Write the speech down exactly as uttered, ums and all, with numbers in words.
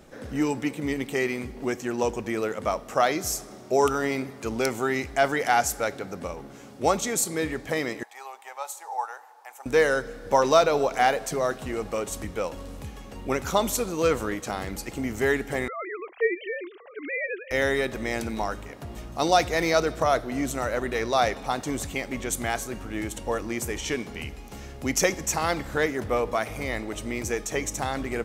You will be communicating with your local dealer about price, ordering, delivery, every aspect of the boat. Once you have submitted your payment, your dealer will give us your order, and from there, Barletta will add it to our queue of boats to be built. When it comes to delivery times, it can be very dependent on your location, area, demand, and the market. Unlike any other product we use in our everyday life, pontoons can't be just massively produced, or at least they shouldn't be. We take the time to create your boat by hand, which means that it takes time to get a